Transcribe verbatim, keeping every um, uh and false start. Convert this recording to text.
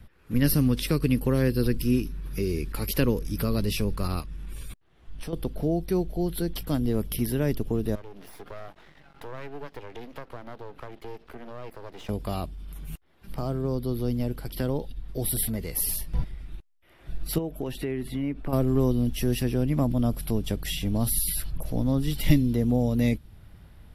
皆さんも近くに来られたとき、えー、柿太郎いかがでしょうか。ちょっと公共交通機関では来づらいところであるんですが、ドライブがてらレンタカーなどを借りてくるのはいかがでしょうか。パールロード沿いにある柿太郎、おすすめです。そうこうしているうちにパールロードの駐車場に間もなく到着します。この時点でもうね、